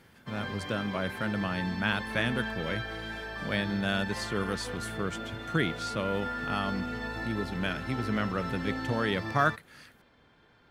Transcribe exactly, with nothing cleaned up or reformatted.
That was done by a friend of mine, Matt Vanderkoy, when uh, this service was first preached. So um, he was a he was a member of the Victoria Park